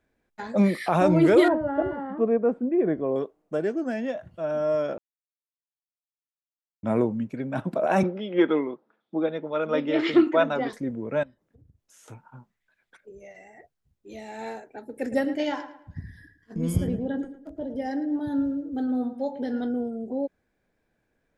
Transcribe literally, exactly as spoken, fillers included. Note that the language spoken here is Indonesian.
Enggak lah, kan cerita sendiri. Kalau tadi aku nanya, uh, nah lo mikirin apa lagi gitu loh. Bukannya kemarin lagi simpan habis liburan. Iya, ya tapi kerjaan kayak habis hmm. liburan itu kerjaan men menumpuk dan menunggu.